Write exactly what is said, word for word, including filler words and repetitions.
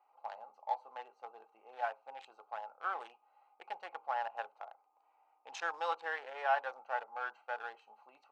plans also made it so that if the A I finishes a plan early, it can take a plan ahead of time. Ensure military A I doesn't try to merge Federation fleets